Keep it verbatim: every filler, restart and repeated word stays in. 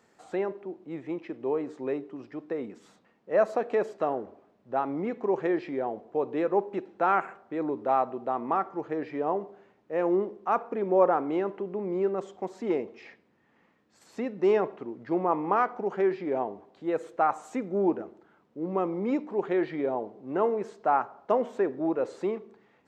cento e vinte e dois leitos de U T Is. Essa questão da microrregião poder optar pelo dado da macrorregião é um aprimoramento do Minas Consciente. Se dentro de uma macrorregião que está segura, uma microrregião não está tão segura assim,